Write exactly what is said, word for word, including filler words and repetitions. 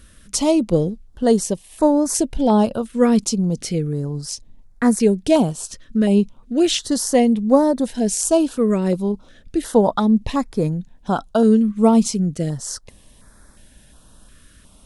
Table place a full supply of writing materials, as your guest may wish to send word of her safe arrival before unpacking her own writing desk.